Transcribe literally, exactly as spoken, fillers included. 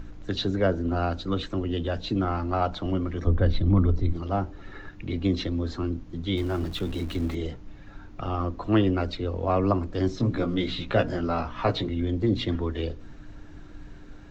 这其实个人啊，这老是我也家去拿啊，从我们这头干些么路的个啦，给跟节目上一那个就给跟的啊，空也那就我浪但是个没时间的啦，还这个原定全部的。